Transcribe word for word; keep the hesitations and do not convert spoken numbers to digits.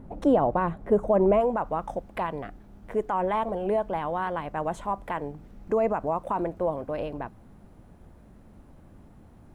เกี่ยวป่ะคือคนแม่งแบบว่าคบกันอะคือตอนแรกมันเลือกแล้วว่าอะไรแปลว่าชอบกันด้วยแบบว่าความเป็นตัวของตัวเองแบบ